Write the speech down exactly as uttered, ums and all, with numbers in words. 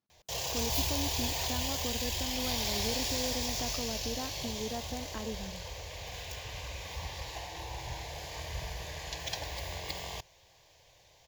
Poliki-poliki, tangoak gordetzen duen gailurrik ederrenetako batera inguratzen ari gara.